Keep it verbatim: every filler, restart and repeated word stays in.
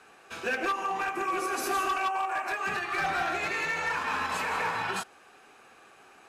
Let go of my blues and so I wanna do it together here.